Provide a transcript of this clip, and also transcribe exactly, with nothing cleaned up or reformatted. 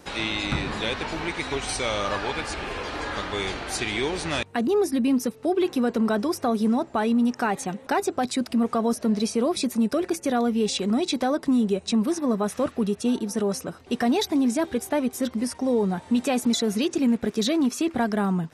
И для этой публики хочется работать как бы серьезно. Одним из любимцев публики в этом году стал енот по имени Катя. Катя под чутким руководством дрессировщицы не только стирала вещи, но и читала книги, чем вызвала восторг у детей и взрослых. И, конечно, нельзя представить цирк без клоуна, метя и смеша зрителей на протяжении всей программы.